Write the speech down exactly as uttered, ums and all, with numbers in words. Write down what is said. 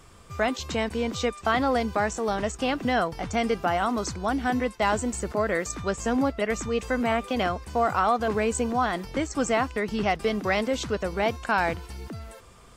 French Championship final in Barcelona's Camp Nou, attended by almost one hundred thousand supporters, was somewhat bittersweet for Mackinaud, for although Racing won, this was after he had been brandished with a red card.